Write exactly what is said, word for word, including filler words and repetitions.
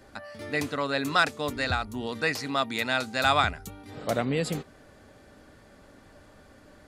dentro del marco de la duodécima Bienal de La Habana. Para mí es importante